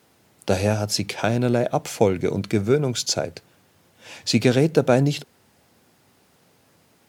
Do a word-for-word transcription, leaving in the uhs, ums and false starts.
Daher hat sie keinerlei Abfolge und Gewöhnungszeit. Sie gerät dabei nicht